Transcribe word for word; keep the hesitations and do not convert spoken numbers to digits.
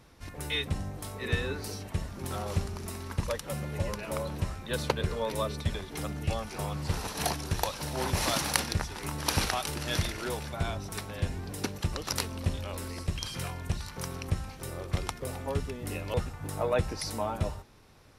It it is. Um, it's like hunting a farm pond. Yesterday, well, the last two days we hunted farm ponds. What, forty-five minutes of hot and heavy real fast, and then most of it, you know, stops. Uh, hardly any. Yeah, I like the smile.